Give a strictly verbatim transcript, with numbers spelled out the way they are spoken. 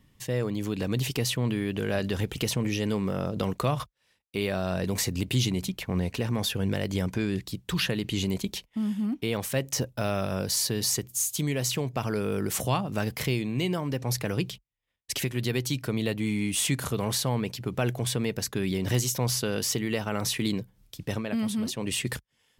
fait au niveau de la modification du, de la de réplication du génome euh, dans le corps. Et, euh, et donc, c'est de l'épigénétique. On est clairement sur une maladie un peu qui touche à l'épigénétique. Mm-hmm. Et en fait, euh, ce, cette stimulation par le, le froid va créer une énorme dépense calorique. Ce qui fait que le diabétique, comme il a du sucre dans le sang, mais qu'il ne peut pas le consommer parce qu'il y a une résistance cellulaire à l'insuline qui permet la consommation mm-hmm. du sucre,